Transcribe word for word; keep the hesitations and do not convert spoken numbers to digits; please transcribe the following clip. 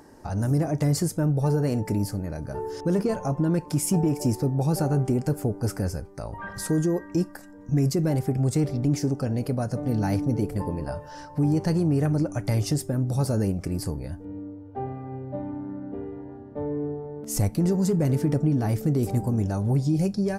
ना मेरा attention span बहुत ज़्यादा इंक्रीज़ होने लगा। मतलब कि यार अब ना मैं किसी भी एक चीज़ पर बहुत ज़्यादा देर तक फोकस कर सकता हूँ। सो जो एक मेजर बेनिफिट मुझे रीडिंग शुरू करने के बाद अपने लाइफ में देखने को मिला वो ये था कि मेरा मतलब अटेंशन स्पैन बहुत ज़्यादा इंक्रीज़ हो गया। सेकंड जो मुझे बेनिफिट अपनी लाइफ में देखने को मिला वो ये है कि यार